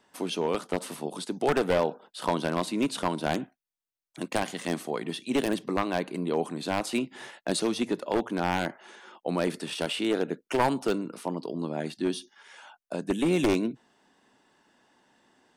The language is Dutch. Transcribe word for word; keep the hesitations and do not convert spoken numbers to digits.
voor zorgt dat vervolgens de borden wel schoon zijn. En als die niet schoon zijn, dan krijg je geen fooi. Dus iedereen is belangrijk in die organisatie. En zo zie ik het ook naar, om even te chargeren, de klanten van het onderwijs. Dus uh, de leerling